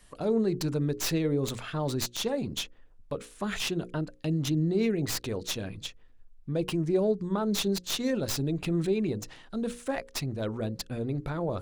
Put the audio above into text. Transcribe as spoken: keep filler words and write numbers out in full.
Not only do the materials of houses change, but fashion and engineering skill change, making the old mansions cheerless and inconvenient and affecting their rent-earning power.